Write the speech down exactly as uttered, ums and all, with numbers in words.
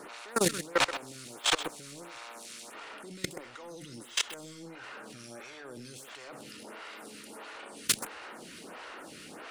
fairly limited amount of silicone. We'll make a golden stone uh, here in this step.